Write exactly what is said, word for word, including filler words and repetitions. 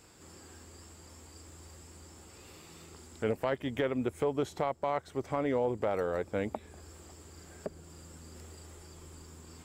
And if I could get them to fill this top box with honey, all the better, I think.